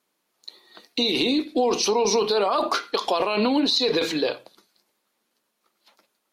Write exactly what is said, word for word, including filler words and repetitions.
Ihi ur ttruẓut ara akk iqeṛṛa-nwen si d afella.